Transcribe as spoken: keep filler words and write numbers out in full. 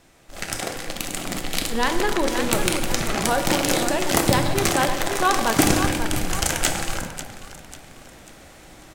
রান্না করতে হবে, ঘর পরিষ্কার, চাষের কাজ সব বাকি।